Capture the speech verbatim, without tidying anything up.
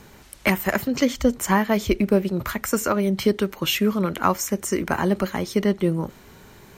Er veröffentlichte zahlreiche überwiegend praxisorientierte Broschüren und Aufsätze über alle Bereiche der Düngung.